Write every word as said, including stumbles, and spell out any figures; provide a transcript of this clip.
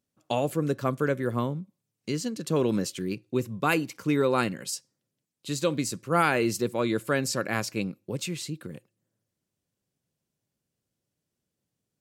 all from the comfort of your home, isn't a total mystery with Byte clear aligners. Just don't be surprised if all your friends start asking, "What's your secret?"